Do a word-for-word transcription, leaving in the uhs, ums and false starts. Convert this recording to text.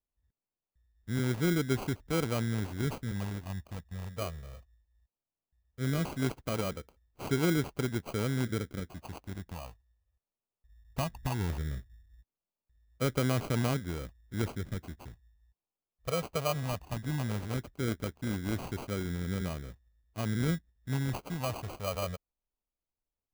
Nivelul de sistări разноизвестные анкетные данные. У нас есть порядок, всего лишь традиционный бюрократический ритуал. Так положено. Это наша магия, если хотите. Просто вам необходимо назвать кое-какие вещи своими именами, а мне нанести ваши слова на